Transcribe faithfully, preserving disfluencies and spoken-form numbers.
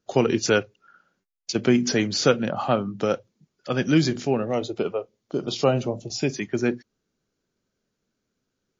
quality to to beat teams, certainly at home. But I think losing four in a row is a bit of a bit of a strange one for City, because it